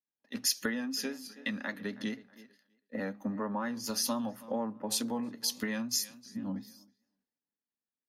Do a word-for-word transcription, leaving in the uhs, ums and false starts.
Experiences, in aggregate, uh, comprise the sum of all possible experienced noise.